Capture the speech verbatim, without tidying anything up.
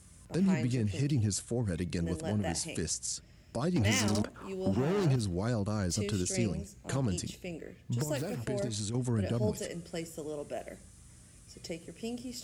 Then he began hitting his forehead again with one of his hang. fists, biting now, his lip, rolling his wild eyes up to the ceiling, commenting, finger, just like that before, business is over and done with. It holds it in place a little better. So take your pinky